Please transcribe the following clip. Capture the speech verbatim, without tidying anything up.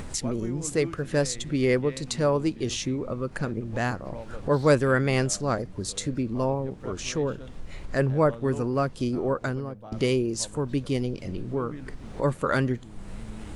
It means they profess to be able to tell the issue of a coming battle, or whether a man's life was to be long or short, and what were the lucky or unlucky days for beginning any work, or for undertaking